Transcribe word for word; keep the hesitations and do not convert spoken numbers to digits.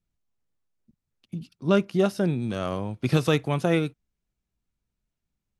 Like yes and no, because like once I